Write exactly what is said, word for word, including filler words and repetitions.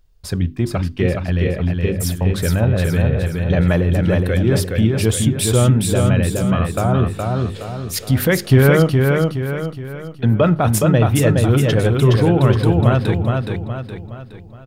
responsabilité parce qu'elle était dysfonctionnelle, elle avait la maladie de l'alcoolisme, puis je soupçonne de la maladie mentale. Ce qui fait que, que, que une bonne partie de ma vie adulte, j'avais toujours un tourment de